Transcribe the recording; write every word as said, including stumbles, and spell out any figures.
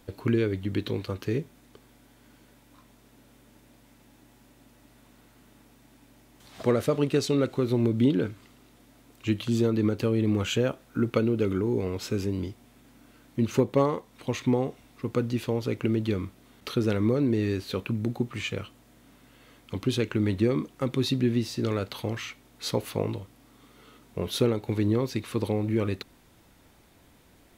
à couler avec du béton teinté. Pour la fabrication de la cloison mobile, j'ai utilisé un des matériaux les moins chers, le panneau d'agglo en seize virgule cinq. Une fois peint, franchement, je vois pas de différence avec le médium. Très à la mode, mais surtout beaucoup plus cher. En plus, avec le médium, impossible de visser dans la tranche sans fendre. Bon, le seul inconvénient, c'est qu'il faudra enduire les